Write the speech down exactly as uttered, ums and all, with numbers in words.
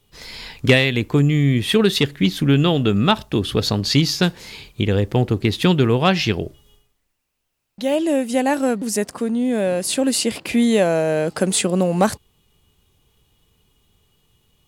Gaël est connu sur le circuit sous le nom de Marteau soixante-six. Il répond aux questions de Laura Giraud. Gaël Vialard, vous êtes connu sur le circuit comme surnom Marteau.